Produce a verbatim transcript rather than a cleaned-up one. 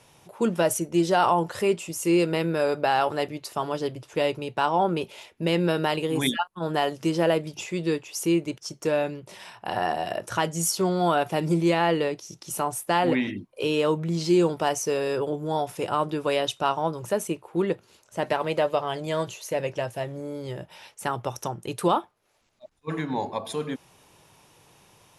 Cool, bah, c'est déjà ancré, tu sais, même, heu, bah, on habite enfin moi j'habite plus avec mes parents, mais même euh, malgré ça, Oui, on a déjà l'habitude, tu sais, des petites, hem, heu, traditions, heu, familiales, heu, qui qui s'installent oui, et obligé, on passe, heu, au moins on fait un deux voyages par an, donc ça c'est cool. Ça permet d'avoir un lien, tu sais, avec la famille, heu, c'est important. Et toi? absolument, absolument.